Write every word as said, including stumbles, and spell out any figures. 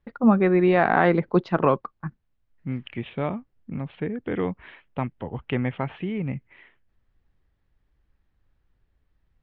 Es como que diría, ah, él escucha rock. Mm, quizá, no sé, pero tampoco es que me fascine.